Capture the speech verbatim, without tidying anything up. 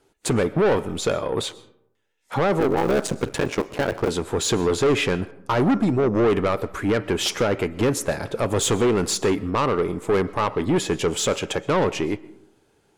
to make more of themselves. However, while that's a potential cataclysm for civilization, I would be more worried about the preemptive strike against that of a surveillance state monitoring for improper usage of such a technology.